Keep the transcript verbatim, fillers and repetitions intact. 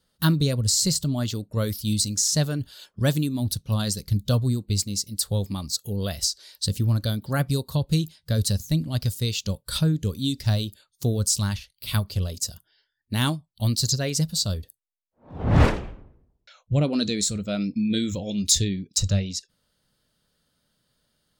and be able to systemize your growth using seven revenue multipliers that can double your business in twelve months or less. So if you want to go and grab your copy, go to thinklikeafish.co.uk forward slash calculator. Now, on to today's episode. What I want to do is sort of um, move on to today's